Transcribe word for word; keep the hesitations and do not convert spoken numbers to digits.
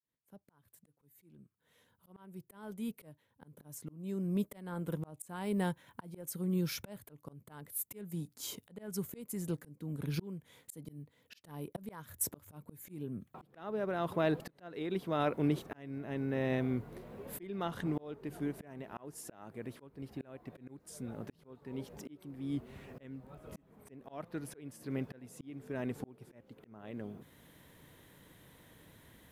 fa part da quel film. Roman Vital dice, antras l'union miteinander Valsaina, agi als reuniu spert al contact del vic, ed els ufficis del Kanton Grischun seien stai aviachts per fa quel film. Ich glaube aber auch, weil er total ehrlich war und nicht ein, ein ähm, Film machen wollte für, für eine Aussage. Oder ich wollte nicht die Leute benutzen oder ich wollte nicht irgendwie ähm, den Ort oder so instrumentalisieren für eine vorgefertigte Meinung.